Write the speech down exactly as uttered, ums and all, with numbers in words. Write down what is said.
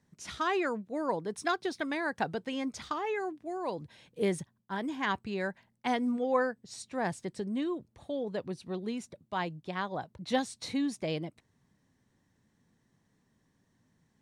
entire world, it's not just America, but the entire world is unhappier and more stressed. It's a new poll that was released by Gallup just Tuesday, and it